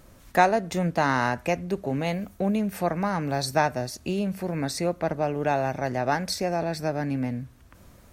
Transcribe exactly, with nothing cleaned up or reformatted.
Cal adjuntar a aquest document un informe amb les dades i informació per valorar la rellevància de l'esdeveniment.